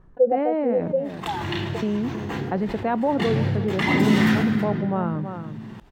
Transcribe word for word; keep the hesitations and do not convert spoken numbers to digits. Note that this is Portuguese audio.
É, sim, a gente até abordou isso com a diretora, quando for alguma